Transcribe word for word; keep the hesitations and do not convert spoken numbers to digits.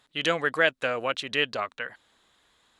You don't regret, though, what you did, Doctor?